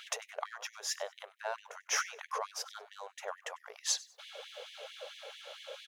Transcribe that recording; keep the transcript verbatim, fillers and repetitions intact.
take an arduous and embattled retreat across unknown territories.